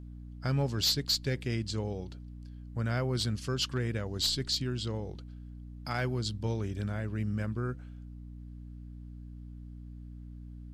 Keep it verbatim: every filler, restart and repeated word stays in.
I'm over six decades old. When I was in first grade, I was six years old. I was bullied, and I remember